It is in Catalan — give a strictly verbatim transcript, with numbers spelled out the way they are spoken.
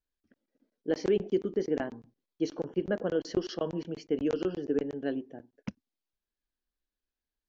La seva inquietud és gran, i es confirma quan els seus somnis misteriosos esdevenen realitat.